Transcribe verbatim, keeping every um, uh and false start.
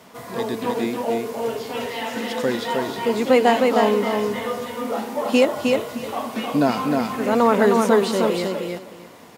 They did the beat, beat. It's crazy, crazy. Did you play that? Play that um, here, here? Nah, nah. Because I know I heard some shit.